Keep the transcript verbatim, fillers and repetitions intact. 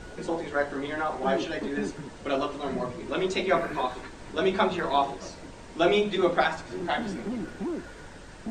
consulting is right for me or not. Why should I do this? But I'd love to learn more from you. Let me take you out for coffee. Let me come to your office. Let me do a practice. practice